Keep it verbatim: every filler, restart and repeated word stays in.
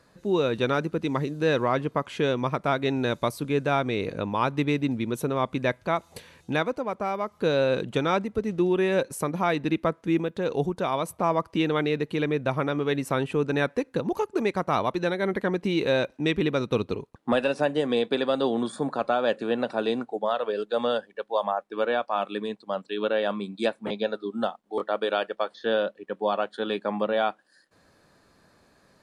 ජනාධිපති මහින්ද රාජපක්ෂ මහතාගෙන් පසුගියදා මේ මාධ්‍යවේදීන් විමසනවා අපි දැක්කා. නැවත වතාවක් ජනාධිපති ධූරය සඳහා ඉදිරිපත් වීමට ඔහුට අවස්ථාවක් තියෙනවා නේද කියලා මේ දහනවය වෙනි සංශෝධනයත් එක්ක මොකක්ද මේ කතාව? අපි දැනගන්නට කැමති මේ පිළිබඳ තොරතුරු. මම හිතන සංජය මේ පිළිබඳ උණුසුම් කතාව ඇති වෙන්න කලින් කුමාර වෙල්ගම හිටපු අමාත්‍යවරයා පාර්ලිමේන්තු මන්ත්‍රීවරයා යම් ඉංගියක් මේ ගැන දුන්නා. ගෝඨාභය රාජපක්ෂ හිටපු ආරක්ෂක ලේකම්වරයා